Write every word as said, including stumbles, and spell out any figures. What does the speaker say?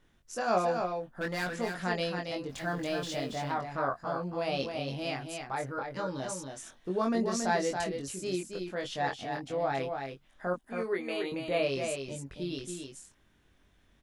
So, so her natural, her natural cunning, cunning and determination, and determination to have her, her own way enhanced, enhanced by her, by her illness, illness, the woman, the woman decided, decided to deceive, deceive Patricia and enjoy her few remaining days, days in peace. In peace.